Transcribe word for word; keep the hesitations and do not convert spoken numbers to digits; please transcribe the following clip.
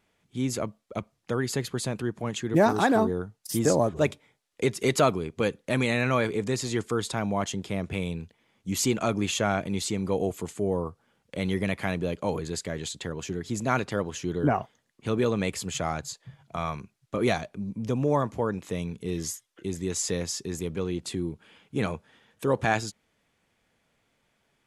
he's a, a thirty-six percent three-point shooter yeah, for his I know. career. He's still ugly. Like, it's it's ugly. But, I mean, I know if, if this is your first time watching campaign, you see an ugly shot and you see him go zero for four, and you're going to kind of be like, oh, is this guy just a terrible shooter? He's not a terrible shooter. No. He'll be able to make some shots. Um, but, yeah, the more important thing is is the assists, is the ability to, you know, throw passes.